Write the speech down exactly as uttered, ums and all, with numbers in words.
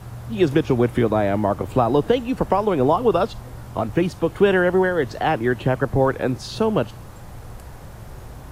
He is Mitchell Whitfield. I am Marco Flatlow. Thank you for following along with us on Facebook, Twitter, everywhere. It's at Your Tech Report, and so much